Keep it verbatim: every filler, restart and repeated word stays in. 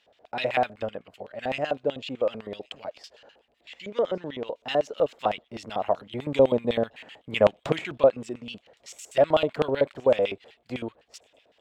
I have done it before, and I have done Shiva Unreal twice. Shiva Unreal as a fight is not hard. You can go in there, you know, push your buttons in the semi-correct way, do